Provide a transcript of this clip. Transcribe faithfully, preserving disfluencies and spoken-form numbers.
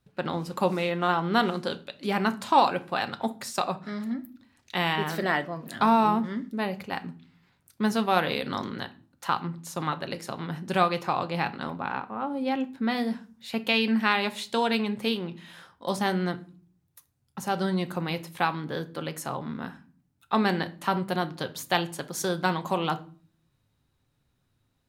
någon så kommer ju någon annan och typ gärna tar på en också. Mm. Eh, Lite för närgångna. Ja, mm. verkligen. Men så var det ju någon tant som hade liksom dragit tag i henne och bara, hjälp mig, checka in här, jag förstår ingenting. Och sen så hade hon ju kommit fram dit och liksom, ja men tanten hade typ ställt sig på sidan och kollat